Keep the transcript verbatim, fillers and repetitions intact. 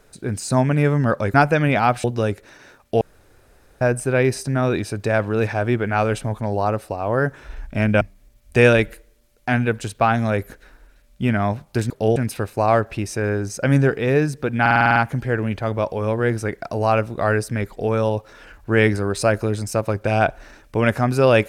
And so many of them are like not that many options. Like old heads that I used to know that used to dab really heavy, but now they're smoking a lot of flower, and uh, they like ended up just buying like, you know, there's no options for flower pieces. I mean, there is, but not compared to when you talk about oil rigs. Like a lot of artists make oil rigs or recyclers and stuff like that. But when it comes to like